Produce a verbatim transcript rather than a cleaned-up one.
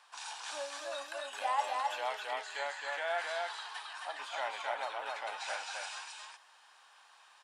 Jack, Jack, Jack, Jack, Jack. I'm just trying to, I'm not really trying to say.